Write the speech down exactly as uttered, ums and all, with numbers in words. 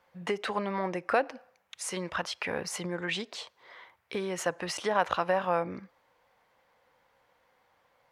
détournement des codes. C'est une pratique euh, sémiologique et ça peut se lire à travers... Euh,